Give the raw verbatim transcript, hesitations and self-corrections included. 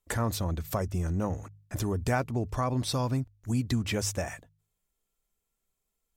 counts on to fight the unknown. And through adaptable problem solving, we do just that.